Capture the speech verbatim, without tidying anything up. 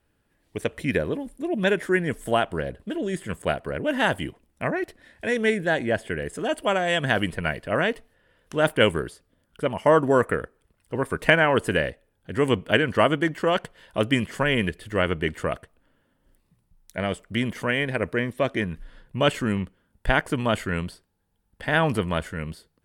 with a pita, little little Mediterranean flatbread, Middle Eastern flatbread, what have you, all right? And I made that yesterday, so that's what I am having tonight, all right? Leftovers, because I'm a hard worker. I worked for ten hours today. I drove a, I didn't drive a big truck. I was being trained to drive a big truck. And I was being trained how to bring fucking mushroom, packs of mushrooms, pounds of mushrooms,